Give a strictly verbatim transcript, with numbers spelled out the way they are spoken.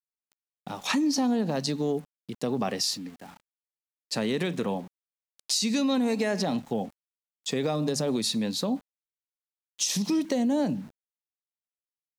환상을 가지고 있다고 말했습니다. 자, 예를 들어 지금은 회개하지 않고 죄 가운데 살고 있으면서 죽을 때는